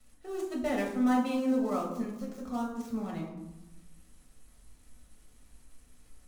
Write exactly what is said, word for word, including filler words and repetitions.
Who is the better for my being in the world since six o'clock this morning?